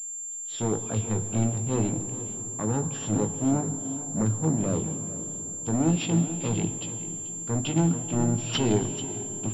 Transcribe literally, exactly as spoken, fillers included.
So I have been hearing about Singapore my whole life. The mission edit, continuing to share